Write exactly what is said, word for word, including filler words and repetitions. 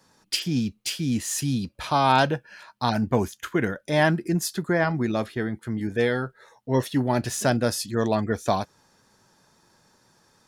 T T C Pod on both Twitter and Instagram. We love hearing from you there. Or if you want to send us your longer thoughts,